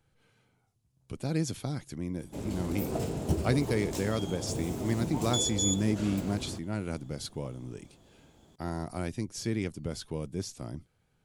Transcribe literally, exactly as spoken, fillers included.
But that is a fact. I mean, you know, he. I think they they are the best team. I mean, I think last season maybe Manchester United had the best squad in the league. Uh, and I think City have the best squad this time.